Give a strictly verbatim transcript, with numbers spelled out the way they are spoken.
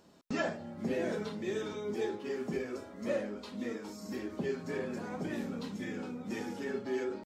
Yeah. Mill, mill, mill, kill Bill. Mill, mill, mill, kill Bill. Mill, mill, mill, kill Bill.